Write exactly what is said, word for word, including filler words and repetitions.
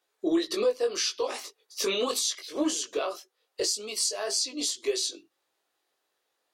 Weltma tamecṭuḥt temmut seg tbuzeggaɣt asmi tesɛa sin iseggasen.